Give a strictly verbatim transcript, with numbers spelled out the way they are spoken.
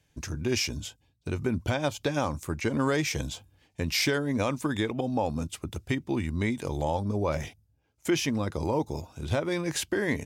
and traditions that have been passed down for generations, and sharing unforgettable moments with the people you meet along the way. Fishing like a local is having an experience